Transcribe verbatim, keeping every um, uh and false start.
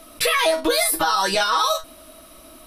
Try a Blizzball, y'all!